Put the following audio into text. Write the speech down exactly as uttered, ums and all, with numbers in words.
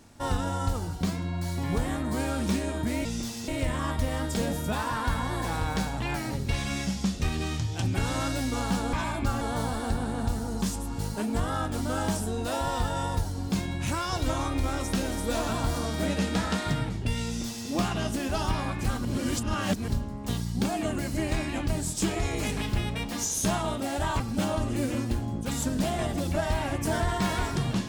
When will you be identified? Anonymous, anonymous love. How long must this love really last? Why does it all come to life? Will you reveal your mystery so that I know you just a little better?